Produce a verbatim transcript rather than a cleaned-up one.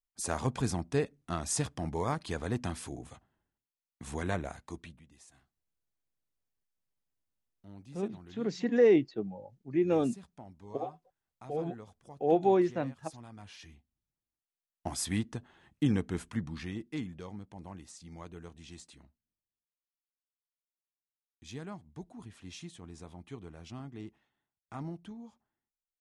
Ça représentait un serpent boa qui avalait un fauve. Voilà la copie du dessin. On disait dans le 주로 실내에 있죠, 뭐. 우리는 les serpents boa avalent leur proie tout entière sans la mâcher. Ensuite, ils ne peuvent plus bouger et ils dorment pendant les six mois de leur digestion. J'ai alors beaucoup réfléchi sur les aventures de la jungle et, à mon tour,